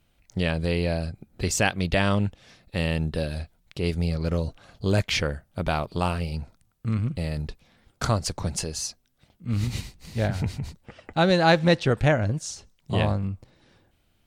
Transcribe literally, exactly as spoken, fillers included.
Yeah, they uh, they sat me down and uh, gave me a little lecture about lying mm-hmm. and consequences. Mm-hmm. Yeah. I mean, I've met your parents yeah. on